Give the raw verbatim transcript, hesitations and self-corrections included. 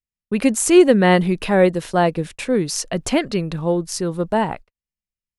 We could see the man who carried the flag of truce attempting to hold Silva back.